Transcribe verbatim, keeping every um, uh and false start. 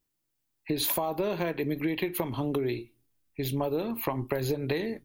His father had immigrated from Hungary, his mother from present-day